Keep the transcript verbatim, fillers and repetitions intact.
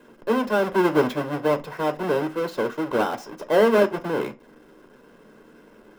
Anytime through the winter you want to have them in for a social glass, it's all right with me.